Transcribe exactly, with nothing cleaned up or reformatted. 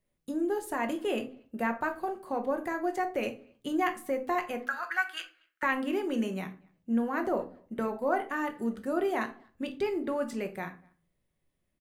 ᱤᱧ ᱫᱚ ᱥᱟᱹᱨᱤᱜᱮ ᱜᱟᱯᱟ ᱠᱷᱚᱱ ᱠᱷᱚᱵᱚᱨ ᱠᱟᱜᱚᱡᱽ ᱟᱛᱮ ᱤᱧᱟᱹᱜ ᱥᱮᱛᱟᱜ ᱮᱛᱚᱦᱚᱵ ᱞᱟᱹᱜᱤᱫ ᱛᱟᱺᱜᱤᱨᱮ ᱢᱤᱱᱟᱹᱧᱟ ᱾ ᱱᱚᱶᱟ ᱫᱚ ᱰᱚᱜᱚᱨ ᱟᱨ ᱩᱫᱽᱜᱟᱹᱣ ᱨᱮᱭᱟᱜ ᱢᱤᱫᱴᱟᱝ ᱰᱳᱡᱽ ᱞᱮᱠᱟ ᱾